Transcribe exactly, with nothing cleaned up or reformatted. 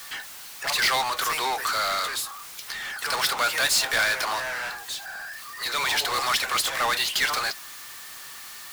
к тяжелому труду, к, к тому, чтобы отдать себя этому. Не думайте, что вы можете просто проводить киртаны